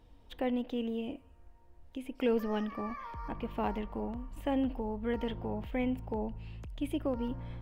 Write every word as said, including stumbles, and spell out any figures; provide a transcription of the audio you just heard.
करने के लिए किसी क्लोज़ वन को, आपके फादर को, सन को, ब्रदर को, फ्रेंड्स को, किसी को भी